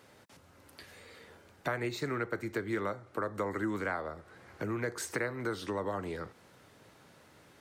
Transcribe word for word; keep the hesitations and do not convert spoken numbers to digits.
Va néixer en una petita vila prop del riu Drava, en un extrem d'Eslavònia.